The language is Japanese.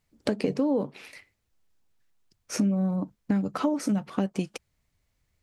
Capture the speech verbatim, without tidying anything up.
だけど、その、なんかカオスなパーティーって